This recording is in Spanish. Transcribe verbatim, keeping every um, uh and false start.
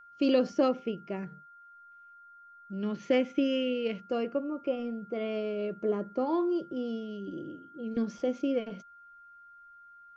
filosófica. No sé si estoy como que entre Platón y, y, y no sé si de